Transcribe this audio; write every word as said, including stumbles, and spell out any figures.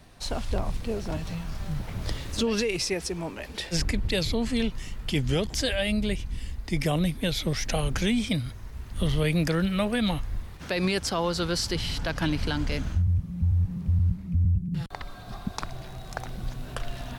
Sachte auf der Seite. So sehe ich es jetzt im Moment. Es gibt ja so viel Gewürze eigentlich, die gar nicht mehr so stark riechen. Aus welchen Gründen auch immer. Bei mir zu Hause wüsste ich, da kann ich lang gehen.